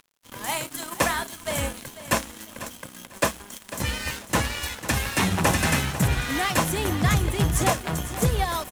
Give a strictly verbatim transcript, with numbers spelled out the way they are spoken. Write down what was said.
nineteen ninety-two